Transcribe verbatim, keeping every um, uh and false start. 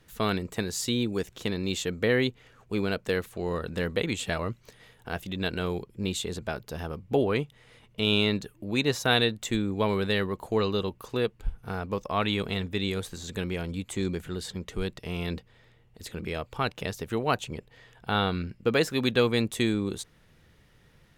fun in Tennessee with Ken and Nisha Berry. We went up there for their baby shower. Uh, if you did not know, Nisha is about to have a boy. And we decided to, while we were there, record a little clip, uh, both audio and video. So this is going to be on YouTube if you're listening to it, and it's going to be a podcast if you're watching it. Um, but basically, we dove into